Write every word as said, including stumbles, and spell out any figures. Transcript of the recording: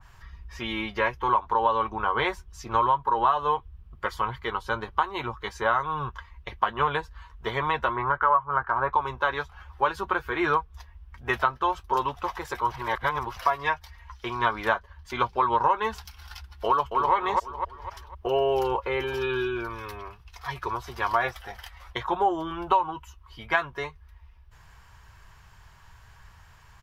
Si ya esto lo han probado alguna vez, si no lo han probado, personas que no sean de España y los que sean españoles, déjenme también acá abajo en la caja de comentarios cuál es su preferido de tantos productos que se consiguen acá en España en Navidad. Si los polvorrones o los polvorrones o el... ay, ¿cómo se llama este? Es como un donut gigante